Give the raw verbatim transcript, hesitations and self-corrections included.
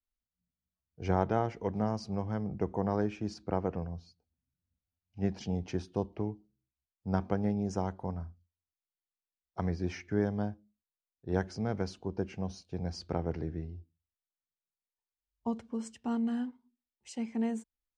Žádáš od nás mnohem dokonalejší spravedlnost, vnitřní čistotu, naplnění zákona. A my zjišťujeme, jak jsme ve skutečnosti nespravedliví. Odpusť, Pane, všechny